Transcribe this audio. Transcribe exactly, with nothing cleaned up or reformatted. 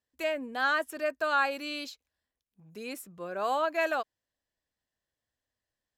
तें नाच रे तो आयरीश. दीस बरो गेलो.